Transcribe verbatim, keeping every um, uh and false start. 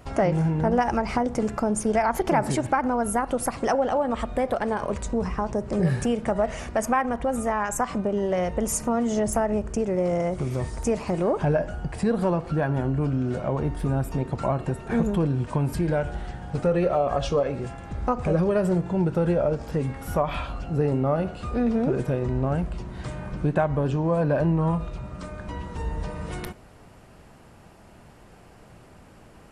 طيب هلا مرحله الكونسيلر على فكره بشوف بعد ما وزعته صح بالاول اول ما حطيته انا قلت هو حاطط انه كثير كبر، بس بعد ما توزع صح بالسفنج صار كثير كثير حلو. هلا كثير غلط اللي عم يعملوه اوقات في ناس ميك اب ارتست بحطوا الكونسيلر بطريقه عشوائيه. أوكي. هلا هو لازم يكون بطريقه هيك صح زي النايك، طريقه هي النايك ويتعبى جوا لانه